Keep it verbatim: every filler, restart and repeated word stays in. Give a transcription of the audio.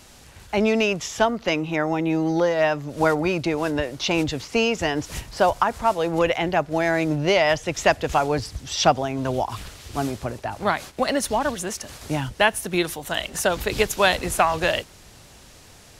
And you need something here when you live where we do in the change of seasons. So I probably would end up wearing this, except if I was shoveling the walk. Let me put it that way. Right. Well, and it's water resistant. Yeah. That's the beautiful thing. So if it gets wet, it's all good.